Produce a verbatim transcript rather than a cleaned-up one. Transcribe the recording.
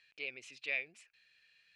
Dear Missus Jones,